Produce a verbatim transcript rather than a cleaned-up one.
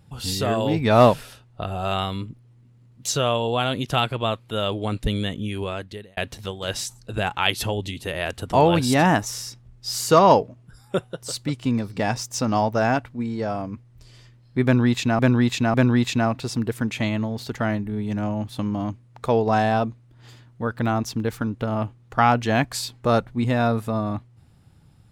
So here we go. Um, so why don't you talk about the one thing that you uh, did add to the list that I told you to add to the oh, list? Oh, yes. So, speaking of guests and all that, we um, we've been reaching out, been reaching out, been reaching out to some different channels to try and do, you know, some uh, collab, working on some different uh, projects. But we have uh,